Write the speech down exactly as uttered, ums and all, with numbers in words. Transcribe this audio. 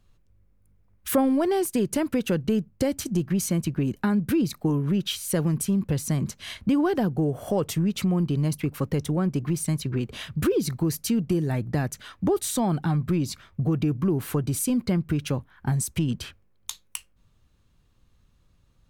From Wednesday, temperature dey thirty degrees centigrade and breeze go reach seventeen percent. The weather go hot reach Monday next week for thirty-one degrees centigrade. Breeze go still dey like that. Both sun and breeze go dey blow for the same temperature and speed.